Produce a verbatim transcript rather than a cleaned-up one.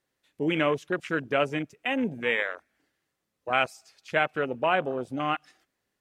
But we know Scripture doesn't end there. Last chapter of the Bible is not